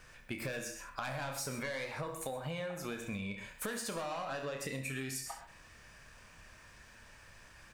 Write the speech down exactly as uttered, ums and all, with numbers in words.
because I have some very helpful hands with me. First of all, I'd like to introduce